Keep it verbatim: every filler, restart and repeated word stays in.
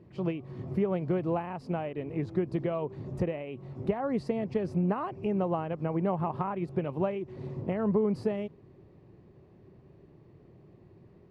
Actually feeling good last night and is good to go today. Gary Sanchez not in the lineup. Now we know how hot he's been of late. Aaron Boone saying